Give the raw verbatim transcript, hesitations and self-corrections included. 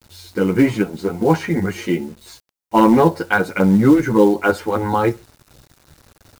televisions and washing machines are not as unusual as one might